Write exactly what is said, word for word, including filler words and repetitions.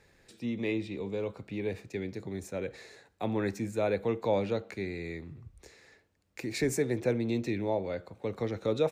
questi mesi, ovvero capire effettivamente come iniziare a monetizzare qualcosa che, che senza inventarmi niente di nuovo, ecco, qualcosa che ho già